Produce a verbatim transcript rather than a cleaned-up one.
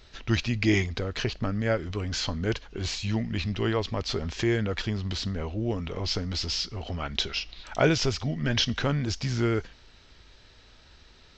durch die Gegend. Da kriegt man mehr übrigens von mit. Ist Jugendlichen durchaus mal zu empfehlen, da kriegen sie ein bisschen mehr Ruhe und außerdem ist es romantisch. Alles, was Gutmenschen können, ist diese